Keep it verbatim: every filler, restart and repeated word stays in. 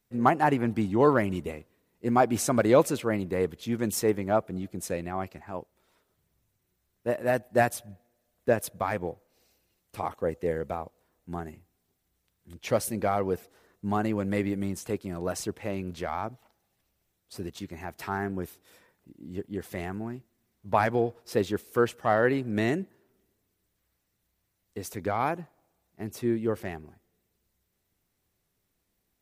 It might not even be your rainy day. It might be somebody else's rainy day, but you've been saving up and you can say, now I can help. That, that that's that's Bible talk right there about money. And trusting God with money when maybe it means taking a lesser paying job so that you can have time with your, your family. Bible says your first priority, men, is to God and to your family.